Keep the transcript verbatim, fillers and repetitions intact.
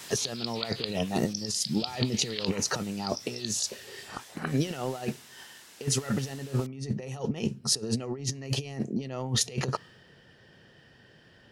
a seminal record, and, and this live material that's coming out is, you know, like, it's representative of music they helped make. So there's no reason they can't, you know, stake a